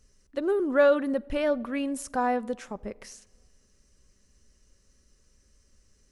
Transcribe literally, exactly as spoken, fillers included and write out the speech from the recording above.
The moon rode in the pale green sky of the tropics.